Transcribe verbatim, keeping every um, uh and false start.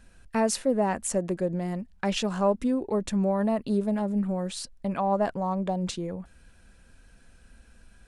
"As for that," said the good man, "I shall help you, or to mourn at even of an horse, and all that long done to you."